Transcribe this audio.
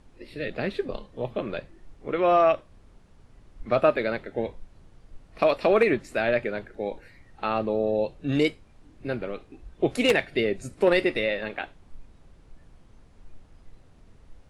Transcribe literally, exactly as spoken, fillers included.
しない大丈夫なの？わかんない。俺は、バターというかなんかこう、た、倒れるって言ったらあれだけどなんかこう、あの、ね、なんだろう、起きれなくてずっと寝てて、なんか、